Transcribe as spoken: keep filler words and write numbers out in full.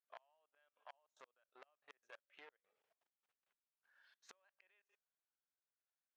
all them also that love his appearing. So it is